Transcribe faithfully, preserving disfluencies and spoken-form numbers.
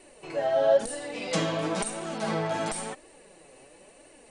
'Cause of you.